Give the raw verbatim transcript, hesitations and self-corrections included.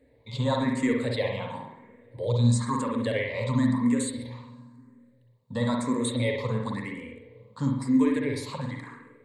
계약을 기억하지 아니하고 모든 사로잡은 자를 에돔에 넘겼습니다. 내가 두로성에 불을 보내리니 그 궁궐들을 사르리라.